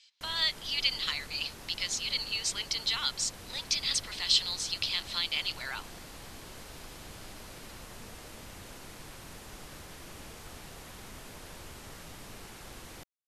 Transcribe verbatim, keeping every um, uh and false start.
But you didn't hire me because you didn't use LinkedIn Jobs. LinkedIn has professionals you can't find anywhere else.